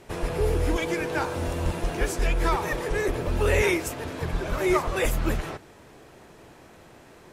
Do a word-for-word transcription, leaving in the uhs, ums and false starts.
You ain't gonna die. Just stay calm. Please. Please, please, please.